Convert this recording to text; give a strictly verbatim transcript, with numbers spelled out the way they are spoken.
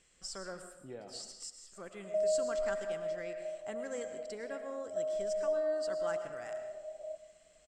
sort of, yeah. there's so much Catholic imagery, and really, like Daredevil, like his colors are black and red.